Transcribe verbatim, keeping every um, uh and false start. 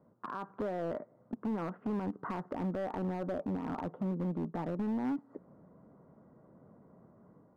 after, you know, a few months past Ember, I know that now I can even do better than this.